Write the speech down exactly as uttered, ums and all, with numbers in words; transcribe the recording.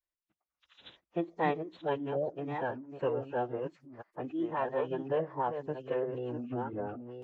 His parents were not in the service, and he had a younger half sister named Julia.